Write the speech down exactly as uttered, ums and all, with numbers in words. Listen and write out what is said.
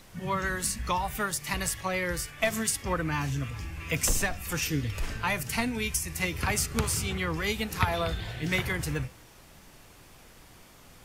Boarders, golfers, tennis players, every sport imaginable, except for shooting. I have ten weeks to take high school senior Reagan Tyler and make her into the